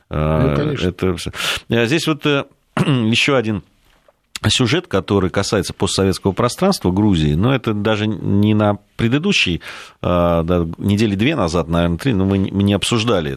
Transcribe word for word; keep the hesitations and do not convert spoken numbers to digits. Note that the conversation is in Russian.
Ну, конечно. Это... Здесь вот еще один сюжет, который касается постсоветского пространства Грузии, но это даже не на предыдущей, да, недели две назад, наверное, три, но мы не обсуждали